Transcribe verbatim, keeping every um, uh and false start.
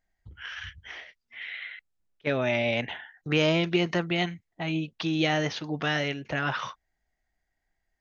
Qué bueno. Bien, bien también. Aquí ya desocupada del trabajo.